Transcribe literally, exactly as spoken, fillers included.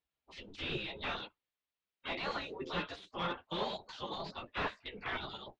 G and Y. Ideally, we'd like to spot all calls of F in parallel,